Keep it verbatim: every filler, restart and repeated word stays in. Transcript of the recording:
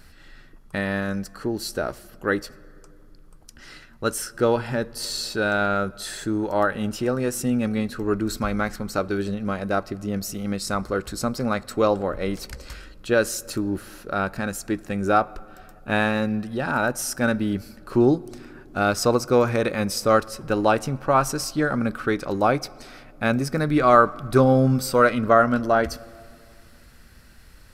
And cool stuff. Great. Let's go ahead uh, to our anti-aliasing. I'm going to reduce my maximum subdivision in my adaptive D M C image sampler to something like twelve or eight, just to uh, kind of speed things up. And yeah, that's gonna be cool. Uh, so let's go ahead and start the lighting process here. I'm gonna create a light, and this is gonna be our dome sort of environment light.